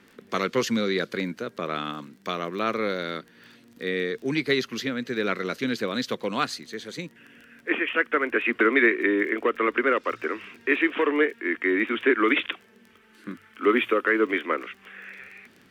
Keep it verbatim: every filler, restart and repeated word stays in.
para el próximo día treinta para, para hablar eh, eh, única y exclusivamente de las relaciones de Banesto con Oasis, ¿es así? Es exactamente así, pero mire, eh, en cuanto a la primera parte, ¿no? Ese informe eh, que dice usted, lo he visto, hmm. lo he visto, ha caído en mis manos.